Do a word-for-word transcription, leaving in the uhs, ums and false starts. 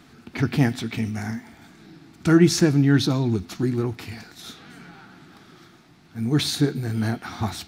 her cancer came back. thirty-seven years old with three little kids. And we're sitting in that hospital.